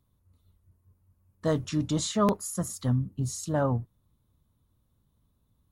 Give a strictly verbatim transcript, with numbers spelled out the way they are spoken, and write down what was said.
The judicial system is slow.